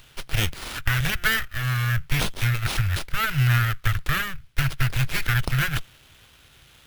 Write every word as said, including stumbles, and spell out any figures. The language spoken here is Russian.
Вот. А либо э, тест смс на портал пять пять три три корректор